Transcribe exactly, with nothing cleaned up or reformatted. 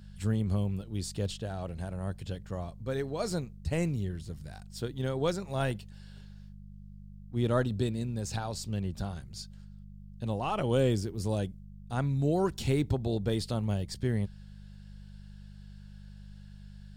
dream home that we sketched out and had an architect draw. But it wasn't ten years of that. So, you know, it wasn't like we had already been in this house many times. In a lot of ways, it was like I'm more capable based on my experience